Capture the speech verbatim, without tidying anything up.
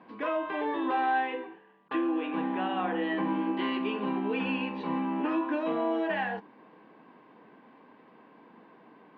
go for a ride, doing the garden, digging the weeds. Who could ask?